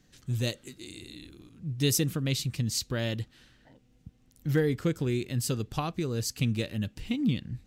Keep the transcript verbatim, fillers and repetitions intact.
that disinformation can spread very quickly, and so the populace can get an opinion